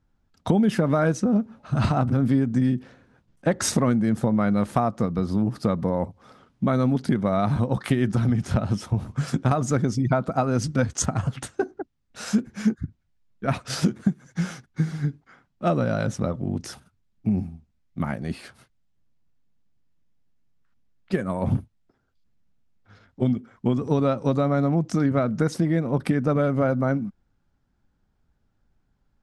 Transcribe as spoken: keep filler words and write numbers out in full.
Komischerweise haben wir die Ex-Freundin von meinem Vater besucht, aber meine Mutter war okay damit. Also, Hauptsache, sie hat alles bezahlt. Ja, aber ja, es war gut. Hm, meine ich. Genau. Und, und, oder, oder meine Mutter, die war deswegen okay dabei, weil mein